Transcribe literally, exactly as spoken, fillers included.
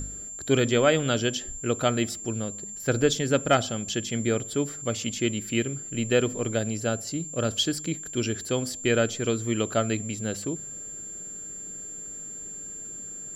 które działają na rzecz lokalnej wspólnoty. Serdecznie zapraszam przedsiębiorców, właścicieli firm, liderów organizacji oraz wszystkich, którzy chcą wspierać rozwój lokalnych biznesów